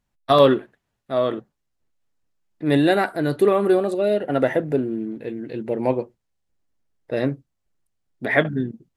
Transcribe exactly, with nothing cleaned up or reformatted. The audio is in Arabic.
هقول لك هقول لك من اللي انا انا طول عمري وانا صغير انا بحب ال... ال- البرمجه، فاهم؟ بحب.